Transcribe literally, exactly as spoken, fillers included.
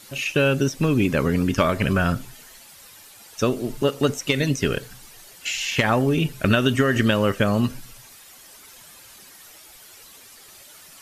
watch uh, this movie that we're going to be talking about. So let, let's get into it, shall we? Another George Miller film.